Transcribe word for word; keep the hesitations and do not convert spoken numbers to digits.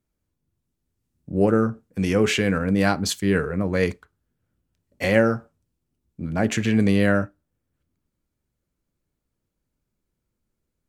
Water in the ocean or in the atmosphere or in a lake. Air, nitrogen in the air.